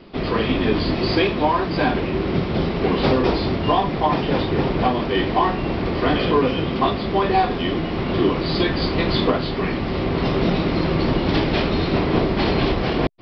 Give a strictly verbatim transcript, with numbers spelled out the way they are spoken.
Train is Saint Lawrence Avenue. For service from Parkchester to Pelham Bay Park, transfer at Hunts Point Avenue to a six express train.